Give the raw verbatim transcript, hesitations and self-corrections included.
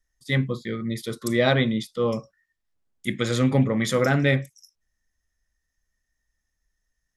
tiempos, tío, necesito estudiar y necesito, y pues es un compromiso grande.